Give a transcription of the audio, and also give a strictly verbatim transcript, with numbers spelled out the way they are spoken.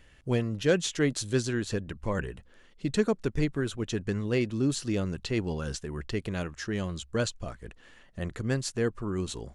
When Judge Straight's visitors had departed, he took up the papers which had been laid loosely on the table as they were taken out of Tryon's breast pocket, and commenced their perusal.